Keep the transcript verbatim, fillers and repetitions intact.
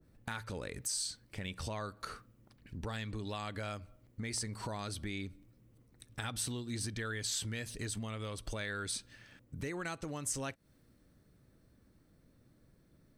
accolades. Kenny Clark, Brian Bulaga, Mason Crosby, absolutely Zadarius Smith is one of those players. They were not the ones selected.